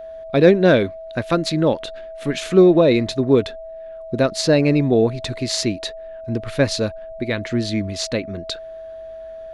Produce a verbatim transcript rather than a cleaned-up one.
"I don't know. I fancy not, for it flew away into the wood." Without saying any more, he took his seat, and the Professor began to resume his statement.